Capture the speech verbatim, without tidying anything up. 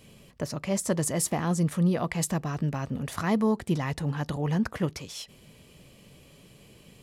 Das Orchester des S W R Sinfonieorchester Baden-Baden und Freiburg, die Leitung hat Roland Kluttig.